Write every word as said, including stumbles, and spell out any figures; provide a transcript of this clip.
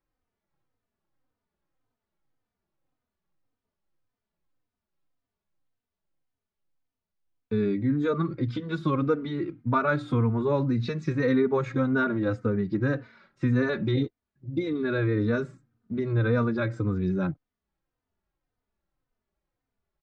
Ee, Gülce Hanım, ikinci soruda bir baraj sorumuz olduğu için sizi eli boş göndermeyeceğiz tabii ki de. Size bir bin lira vereceğiz. Bin lirayı alacaksınız bizden.